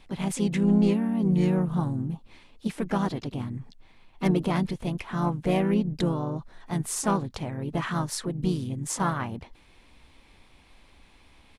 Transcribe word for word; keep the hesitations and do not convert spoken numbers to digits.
But as he drew nearer and nearer home, he forgot it again, and began to think how very dull and solitary the house would be inside.